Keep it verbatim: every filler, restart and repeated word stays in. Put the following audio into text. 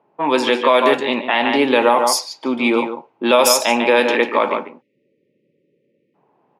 was recorded in Andy LaRocque's studio, Los Angeles Recording.